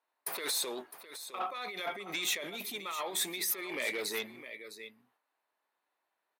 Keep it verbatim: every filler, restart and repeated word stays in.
So, appare in appendice a Mickey Mouse Mystery Magazine.